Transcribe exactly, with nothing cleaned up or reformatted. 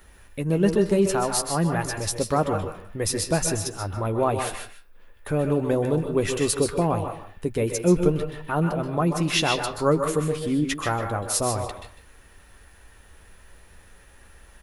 In the little gatehouse I met Mister Bradlow, Missus Besant, and my wife. Colonel Milman wished us goodbye. The gate opened, and a mighty shout broke from the huge crowd outside.